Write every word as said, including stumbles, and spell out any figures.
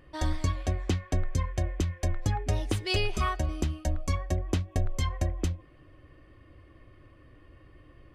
Makes me happy.